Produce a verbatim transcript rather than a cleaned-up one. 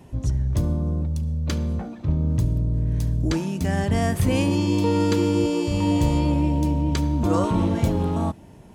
We got a thing rolling on.